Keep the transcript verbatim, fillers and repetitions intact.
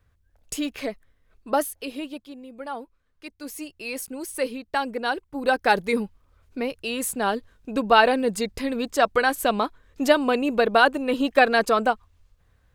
ਠੀਕ ਹੈ, ਬੱਸ ਇਹ ਯਕੀਨੀ ਬਣਾਓ ਕੀ ਤੁਸੀਂ ਇਸ ਨੂੰ ਸਹੀ ਢੰਗ ਨਾਲ ਪੂਰਾ ਕਰਦੇ ਹੋ। ਮੈਂ ਇਸ ਨਾਲ ਦੁਬਾਰਾ ਨਜਿੱਠਣ ਵਿੱਚ ਆਪਣਾ ਸਮਾਂ ਜਾਂ ਮਨੀ ਬਰਬਾਦ ਨਹੀਂ ਕਰਨਾ ਚਾਹੁੰਦਾ।